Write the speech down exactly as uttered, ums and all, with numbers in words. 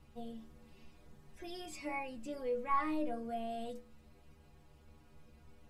Please hurry, do it right away.